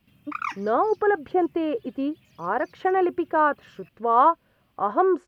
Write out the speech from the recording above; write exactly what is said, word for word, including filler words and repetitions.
न उपलभ्यन्ते इति आरक्षणलिपिकात् श्रुत्वा अहं